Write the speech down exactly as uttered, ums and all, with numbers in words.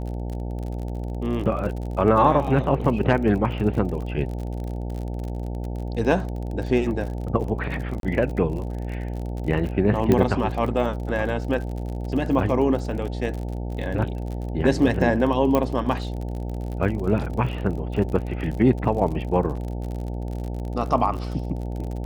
امم ده- انا اعرف ناس اصلا بتعمل المحشي ده سندوتشات. ايه ده ده فين ده؟ بجد والله. يعني في ناس انا اول كده مره اسمع تاخد. الحوار ده. انا يعني انا سمعت سمعت ايوه. مكرونه السندوتشات لا يعني. ده يعني سمعتها، مثلا. انما اول مره اسمع محشي. ايوه لا محشي سندوتشات بس في البيت طبعا مش بره. لا طبعا.